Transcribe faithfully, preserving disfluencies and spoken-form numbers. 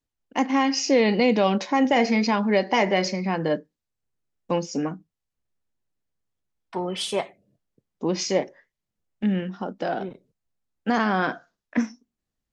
那它是那种穿在身上或者戴在身上的东西吗？不是。不是。嗯，好的。嗯，那